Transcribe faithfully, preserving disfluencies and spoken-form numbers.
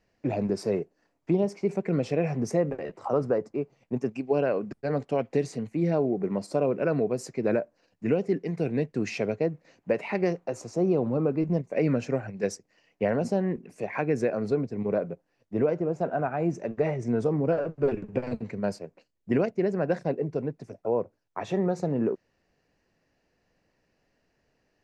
الهندسيه. في ناس كتير فاكر المشاريع الهندسيه بقت خلاص، بقت ايه، ان انت تجيب ورقه قدامك تقعد ترسم فيها وبالمسطره والقلم وبس كده. لا، دلوقتي الانترنت والشبكات بقت حاجه اساسيه ومهمه جدا في اي مشروع هندسي. يعني مثلا في حاجه زي انظمه المراقبه. دلوقتي مثلا انا عايز اجهز نظام مراقبه للبنك مثلا، دلوقتي لازم ادخل الانترنت في الحوار، عشان مثلا